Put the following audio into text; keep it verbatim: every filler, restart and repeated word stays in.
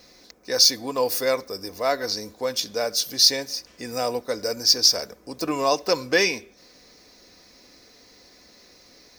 que assegura a oferta de vagas em quantidade suficiente e na localidade necessária. O tribunal também